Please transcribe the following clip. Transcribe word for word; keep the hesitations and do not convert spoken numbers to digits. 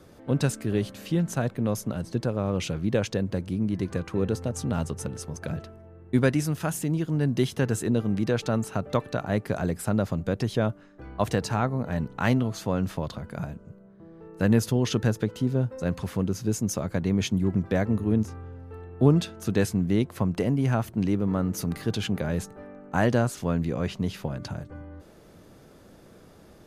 und das Gericht vielen Zeitgenossen als literarischer Widerständler gegen die Diktatur des Nationalsozialismus galt. Über diesen faszinierenden Dichter des inneren Widerstands hat Doktor Eike Alexander von Bötticher auf der Tagung einen eindrucksvollen Vortrag gehalten. Seine historische Perspektive, sein profundes Wissen zur akademischen Jugend Bergengrüns und zu dessen Weg vom dandyhaften Lebemann zum kritischen Geist, all das wollen wir euch nicht vorenthalten.